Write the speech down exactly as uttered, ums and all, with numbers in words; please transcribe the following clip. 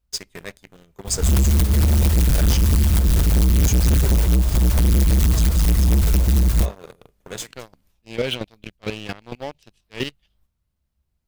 c'est qu'il y en a qui vont commencer à se souvenir des tâches pour la suite. Et ouais, j'ai entendu parler il y a un moment de cette série.